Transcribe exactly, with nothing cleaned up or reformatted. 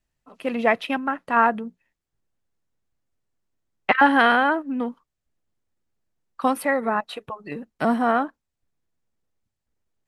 que ele já tinha matado. Aham, no conservar, tipo, aham.